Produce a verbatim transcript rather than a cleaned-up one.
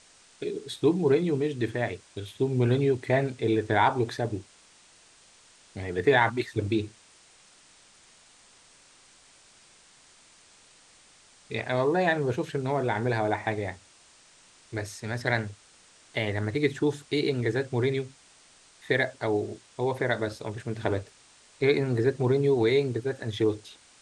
اسلوب مورينيو مش دفاعي، اسلوب مورينيو كان اللي تلعب له اكسب له، يعني اللي تلعب بيه اكسب بيه. يعني والله يعني ما بشوفش ان هو اللي عاملها ولا حاجه يعني. بس مثلا آه لما تيجي تشوف ايه انجازات مورينيو، فرق او هو فرق بس او مفيش منتخبات، ايه انجازات مورينيو وايه انجازات انشيلوتي؟